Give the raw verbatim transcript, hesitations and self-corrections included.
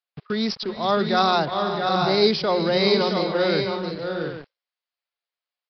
Priest to our God, and they shall reign on the earth.